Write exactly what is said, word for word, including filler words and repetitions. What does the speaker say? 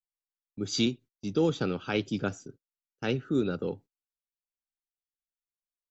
虫、自動車の排気ガス、台風など